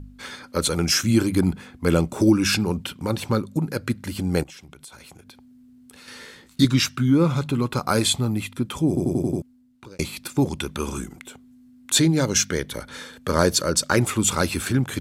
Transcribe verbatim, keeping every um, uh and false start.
als einen schwierigen, melancholischen und manchmal unerbittlichen Menschen bezeichnet. Ihr Gespür hatte Lotte Eisner nicht getrogen. Brecht wurde berühmt. Zehn Jahre später, bereits als einflussreiche Filmkritikerin,